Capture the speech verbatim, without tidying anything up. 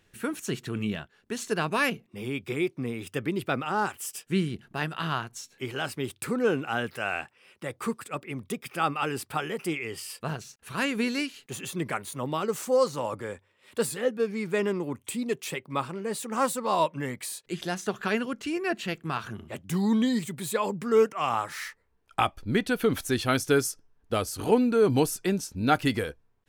fünfzig Turnier. Bist du dabei? Nee, geht nicht. Da bin ich beim Arzt. Wie, beim Arzt? Ich lass mich tunneln, Alter. Der guckt, ob im Dickdarm alles Paletti ist. Was? Freiwillig? Das ist eine ganz normale Vorsorge. Dasselbe wie wenn ein Routinecheck machen lässt und hast überhaupt nichts. Ich lass doch keinen Routinecheck machen. Ja, du nicht. Du bist ja auch ein Blödarsch. Ab Mitte fünfzig heißt es, das Runde muss ins Nackige.